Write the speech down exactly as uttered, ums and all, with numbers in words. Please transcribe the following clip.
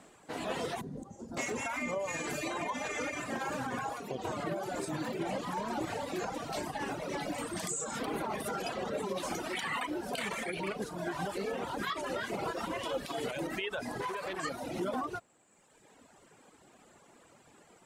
Vida, vida.